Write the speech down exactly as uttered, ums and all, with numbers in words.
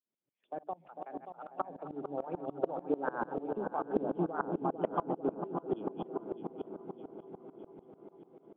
และต้องการการเข้าจำนวนน้อยตลอดเวลาโดยที่ความเชื่อที่ว่ามันจะเข้าไปถึงที่